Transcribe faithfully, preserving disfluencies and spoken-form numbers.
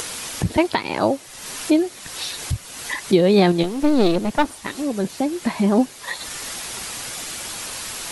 sáng tạo, dựa vào những cái gì đã có sẵn rồi mình sáng tạo.